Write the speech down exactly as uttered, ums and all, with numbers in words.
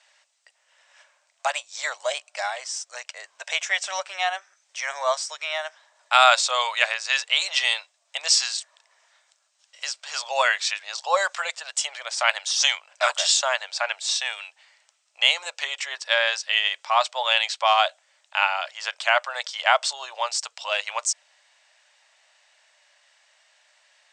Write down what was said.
About a year late, guys. Like, the Patriots are looking at him. Do you know who else is looking at him? Uh, so, yeah, his his agent, and this is, his his lawyer, excuse me, his lawyer predicted the team's going to sign him soon. Not okay. just sign him, sign him soon. Name the Patriots as a possible landing spot. Uh, he said Kaepernick, he absolutely wants to play. He wants